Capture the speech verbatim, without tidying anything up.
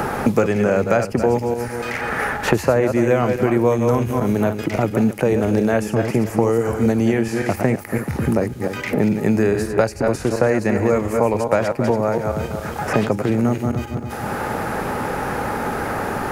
But in the basketball society there, I'm pretty well known. I mean, I've, I've been playing on the national team for many years. I think, like, in, in the basketball society, and whoever follows basketball, I, I think I'm pretty known.